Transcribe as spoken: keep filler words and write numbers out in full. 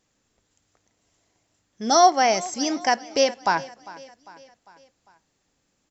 новая свинка пеппа